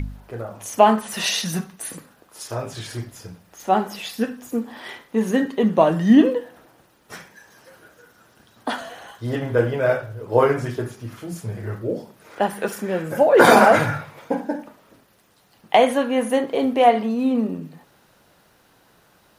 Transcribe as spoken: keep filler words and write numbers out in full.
Genau. zwanzig siebzehn. zwanzig siebzehn. zwanzig siebzehn. Wir sind in Berlin. Jeden Berliner rollen sich jetzt die Fußnägel hoch. Das ist mir so egal. Also wir sind in Berlin.